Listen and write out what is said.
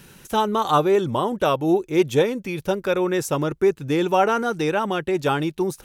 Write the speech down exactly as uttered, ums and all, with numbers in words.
સ્થાનમાં આવેલ માઉન્ટ આબુ એ જૈન તીર્થંકરોને સમર્પિત દેલવાડાના દેરા માટે જાણીતું